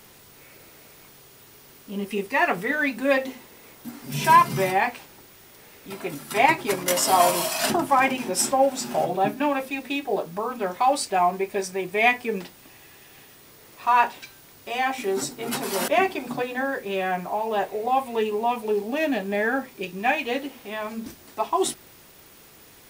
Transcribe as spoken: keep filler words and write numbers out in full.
And if you've got a very good shop vac, you can vacuum this out, providing the stove's cold. I've known a few people that burned their house down because they vacuumed hot ashes into the vacuum cleaner, and all that lovely, lovely linen there ignited, and the house